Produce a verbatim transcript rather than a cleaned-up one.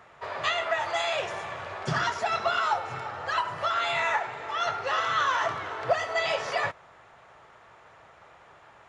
And release Tasha Bolt, the fire of God. Release your